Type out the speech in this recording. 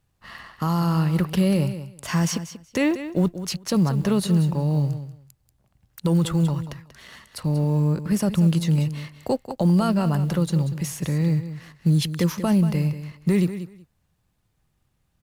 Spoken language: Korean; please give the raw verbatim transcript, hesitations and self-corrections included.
아, 이렇게 자식들 옷 직접 만들어주는 거 너무 좋은 것 같아요. 저 회사 동기 중에 꼭 엄마가 만들어준 원피스를 이십 대 후반인데 늘 입